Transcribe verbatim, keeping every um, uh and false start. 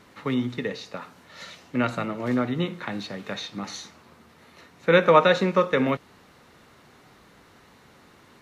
雰囲気でした。皆さんのお祈りに感謝いたします。それと私にとっても